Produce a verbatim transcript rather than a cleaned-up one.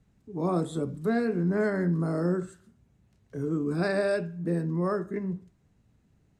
was a veterinary nurse who had been working